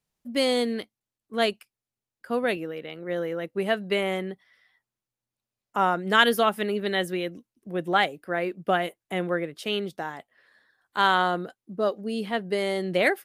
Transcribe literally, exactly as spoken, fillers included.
Been, like, co-regulating, really, like, we have been um, not as often even as we had would like, right? But and we're gonna change that. Um, but we have been there